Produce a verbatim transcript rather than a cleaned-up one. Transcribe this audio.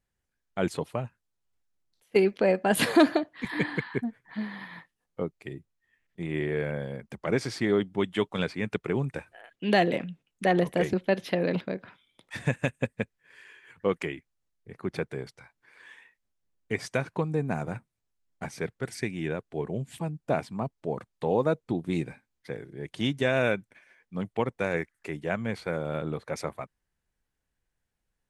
Al sofá. Sí, puede pasar. Ok. Eh, ¿te parece si hoy voy yo con la siguiente pregunta? Dale, dale, está Ok. súper chévere el juego. Ok. Escúchate esta. Estás condenada a ser perseguida por un fantasma por toda tu vida. O sea, de aquí ya no importa que llames a los cazafantasmas